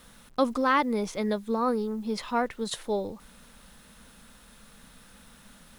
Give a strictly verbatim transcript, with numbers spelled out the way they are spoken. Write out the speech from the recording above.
Of gladness and of longing his heart was full.